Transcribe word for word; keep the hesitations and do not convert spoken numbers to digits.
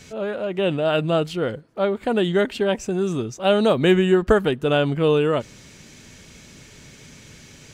Uh, again, I'm not sure. Uh, what kind of Yorkshire accent is this? I don't know. Maybe you're perfect and I'm totally wrong.